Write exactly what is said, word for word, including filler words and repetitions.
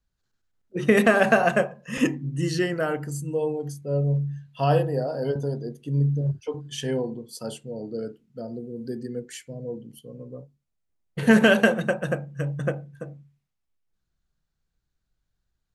D J'in arkasında olmak isterdim. Hayır ya, evet evet, etkinlikten çok şey oldu, saçma oldu, evet. Ben de bunu dediğime pişman oldum sonradan.